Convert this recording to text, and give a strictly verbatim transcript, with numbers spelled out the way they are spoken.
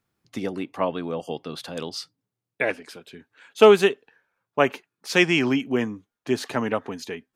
the Elite probably will hold those titles. Yeah, I think so too. So is it like, say the Elite win this coming up Wednesday,